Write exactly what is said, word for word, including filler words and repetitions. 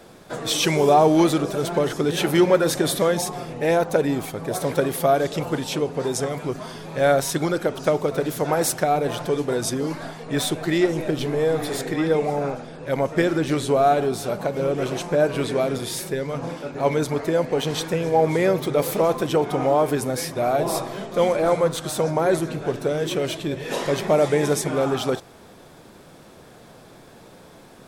estimular o uso do transporte coletivo, e uma das questões é a tarifa, a questão tarifária. Aqui em Curitiba, por exemplo, é a segunda capital com a tarifa mais cara de todo o Brasil. Isso cria impedimentos, cria um, é uma perda de usuários, a cada ano a gente perde usuários do sistema. Ao mesmo tempo, a gente tem um aumento da frota de automóveis nas cidades. Então é uma discussão mais do que importante. Eu acho que está de parabéns à Assembleia Legislativa.